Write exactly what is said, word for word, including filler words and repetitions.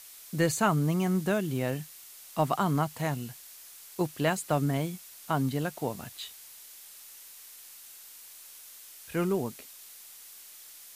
Det sanningen döljer av Anna Tell. Uppläst av mig, Angela Kovacs. Prolog.